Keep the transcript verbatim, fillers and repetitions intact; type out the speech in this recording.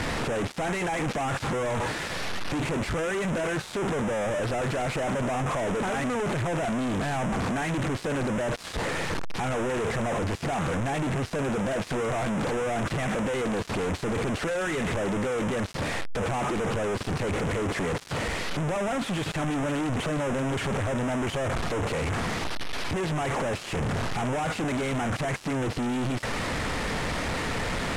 Okay, Sunday night in Foxborough, the contrarian bettors Super Bowl, as our Josh Applebaum called it. I don't know what the hell that means. Now, ninety percent of the bets, I don't know where they come up with this number, ninety percent of the bets were on were on Tampa Bay in this game. So the contrarian play to go against the popular play was to take the Patriots. Well, why don't you just tell me when I need plain old English what the hell the numbers are? Okay. Here's my question. I'm watching the game. I'm texting with you.